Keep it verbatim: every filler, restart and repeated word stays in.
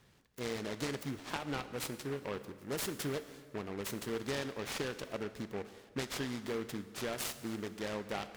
And again, if you have not listened to it, or if you've listened to it, want to listen to it again, or share it to other people, make sure you go to just be miguel dot